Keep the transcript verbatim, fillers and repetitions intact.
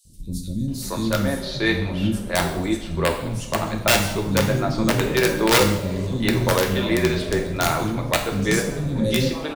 pronunciamentos, sermos arguídos por alguns parlamentares sobre a determinação da mesa diretora e do colégio de líderes feito na última quarta-feira, disciplina